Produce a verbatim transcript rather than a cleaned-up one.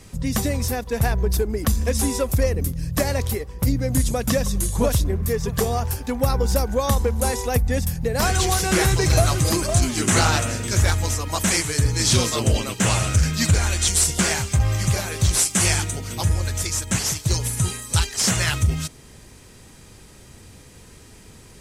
These things have to happen to me. It seems unfair to me that I can't even reach my destiny. Questioning if there's a God, then why was I wrong? If life's like this, then I don't want to live because I want it till you ride. Cause apples are my favorite and it's yours I wanna buy. You got a juicy apple, you got a juicy apple. I wanna taste a piece of your fruit like a snapple.